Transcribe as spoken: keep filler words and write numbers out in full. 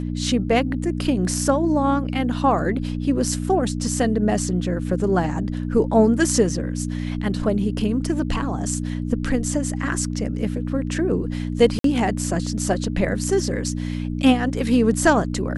She begged the king so long and hard he was forced to send a messenger for the lad who owned the scissors, and when he came to the palace, the princess asked him if it were true that he had such and such a pair of scissors, and if he would sell it to her.